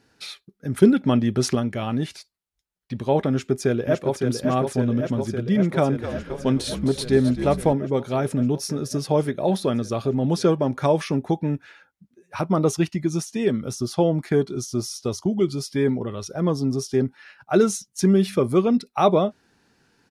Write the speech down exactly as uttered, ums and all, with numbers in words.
empfindet man die bislang gar nicht. Die braucht eine spezielle App auf dem Smartphone, damit man sie bedienen kann. Und mit dem plattformübergreifenden Nutzen ist es häufig auch so eine Sache. Man muss ja beim Kauf schon gucken, hat man das richtige System? Ist es HomeKit, ist es das Google-System oder das Amazon-System? Alles ziemlich verwirrend, aber